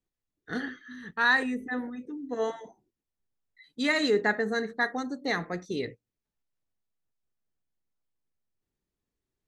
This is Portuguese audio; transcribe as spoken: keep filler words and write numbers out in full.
Ai, isso é muito bom. E aí, tá pensando em ficar quanto tempo aqui?